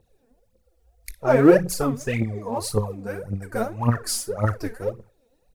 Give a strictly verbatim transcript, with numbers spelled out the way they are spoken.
I read something also in the, in the Marx article